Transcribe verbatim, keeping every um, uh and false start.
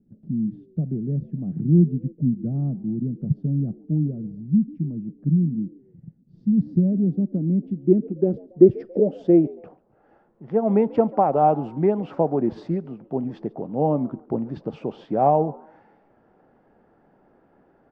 que estabelece uma rede de cuidado, orientação e apoio às vítimas de crime, se insere exatamente dentro deste conceito. Realmente amparar os menos favorecidos do ponto de vista econômico, do ponto de vista social.